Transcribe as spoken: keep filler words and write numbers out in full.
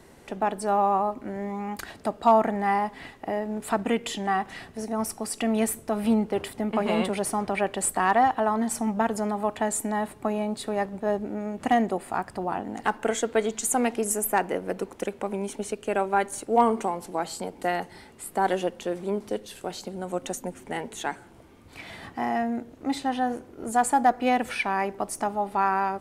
czy bardzo mm, toporne, ym, fabryczne, w związku z czym jest to vintage w tym mhm. pojęciu, że są to rzeczy stare, ale one są bardzo nowoczesne w pojęciu jakby mm, trendów aktualnych. A proszę powiedzieć, czy są jakieś zasady, według których powinniśmy się kierować, łącząc właśnie te stare rzeczy vintage właśnie w nowoczesnych wnętrzach? Myślę, że zasada pierwsza i podstawowa,